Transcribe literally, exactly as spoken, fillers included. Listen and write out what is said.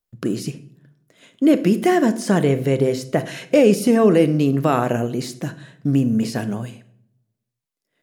Pisi. Ne pitävät sadevedestä, ei se ole niin vaarallista, Mimmi sanoi.